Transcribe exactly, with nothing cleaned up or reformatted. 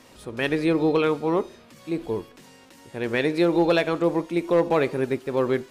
So manage your Google account click করুন। এখানে manage your Google অ্যাকাউন্টের উপর ক্লিক করার পর এখানে দেখতে পারবেন